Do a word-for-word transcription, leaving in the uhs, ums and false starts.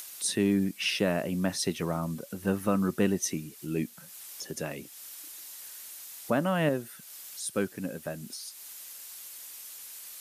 to share a message around the vulnerability loop today. When I have spoken at events,